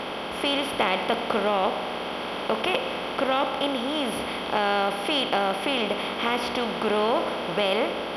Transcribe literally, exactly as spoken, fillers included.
feels that the crop, okay, crop in his uh, field, uh, field has to grow well